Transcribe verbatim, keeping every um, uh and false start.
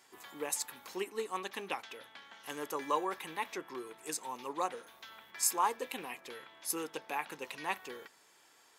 rests completely on the conductor, and that the lower connector groove is on the rudder. Slide the connector so that the back of the connector